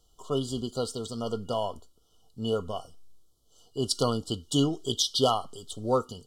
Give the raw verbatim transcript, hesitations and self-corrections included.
crazy because there's another dog nearby. It's going to do its job. It's working.